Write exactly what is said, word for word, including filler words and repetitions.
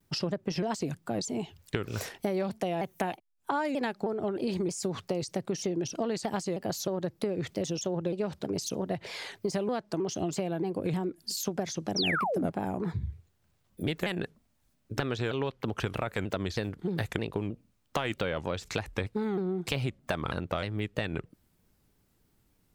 suhde pysyy asiakkaisiin. Kyllä. Ja johtaja, että aina kun on ihmissuhteista kysymys, oli se asiakassuhde, työyhteisösuhde, johtamissuhde, niin se luottamus on siellä niin kuin ihan super, super merkittävä pääoma. Miten tämmöisiä luottamuksen rakentamisen hmm. ehkä niin kuin taitoja voisit lähteä hmm. kehittämään tai miten